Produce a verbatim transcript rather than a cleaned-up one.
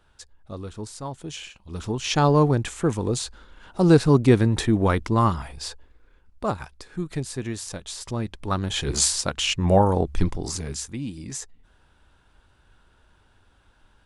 a little selfish, a little shallow and frivolous, a little given to white lies. But who considers such slight blemishes, such moral pimples as these,